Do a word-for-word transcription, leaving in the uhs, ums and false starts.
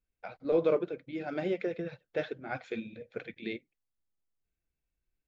لو ضربتك بيها، ما هي كده كده هتتاخد معاك في ال- في الرجلين.